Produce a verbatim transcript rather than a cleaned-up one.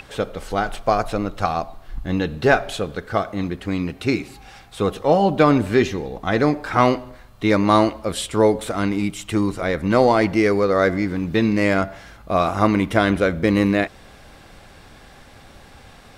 except the flat spots on the top and the depths of the cut in between the teeth. So it's all done visual. I don't count the amount of strokes on each tooth. I have no idea whether I've even been there, uh, how many times I've been in that.